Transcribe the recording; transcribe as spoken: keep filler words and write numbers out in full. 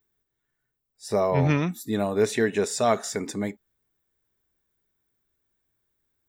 So, mm-hmm. you know, this year just sucks. And to make